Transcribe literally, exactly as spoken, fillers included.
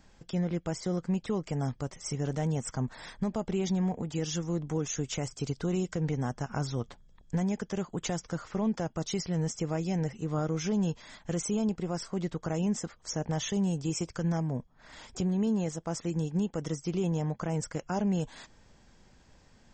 Кинули поселок Метелкино под Северодонецком, но по-прежнему удерживают большую часть территории комбината «Азот». На некоторых участках фронта по численности военных и вооружений россияне превосходят украинцев в соотношении десять к одному. Тем не менее, за последние дни подразделениям украинской армии